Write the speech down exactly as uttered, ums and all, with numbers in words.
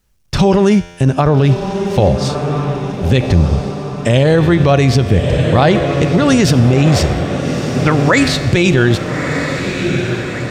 Totally and utterly false. Victimhood. Everybody's a victim, right? It really is amazing. The race baiters